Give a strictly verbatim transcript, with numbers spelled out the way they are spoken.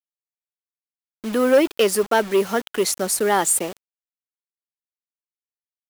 দূৰৈত এজোপা বৃহৎ কৃষ্ণচূড়া আছে।